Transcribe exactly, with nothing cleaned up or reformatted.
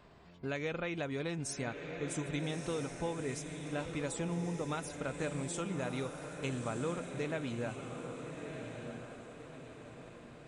La guerra y la violencia, el sufrimiento de los pobres, la aspiración a un mundo más fraterno y solidario, el valor de la vida.